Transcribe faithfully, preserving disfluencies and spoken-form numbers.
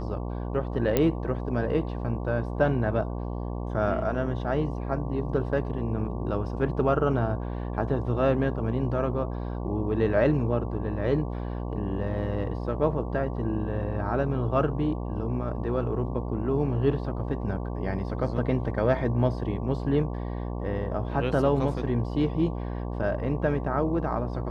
لحظة، رحت لقيت رحت ما لقيتش، فانت استنى بقى. مم. فانا مش عايز حد يفضل فاكر ان لو سافرت بره انا حياتي هتتغير مية وتمانين درجة. وللعلم برضو للعلم ال- الثقافة بتاعت العالم الغربي اللي هم دول أوروبا كلهم غير ثقافتنا، يعني ثقافتك بالظبط. أنت كواحد مصري مسلم، آه، أو غير حتى لو ثقافة. مصري مسيحي، فأنت متعود على ثقافة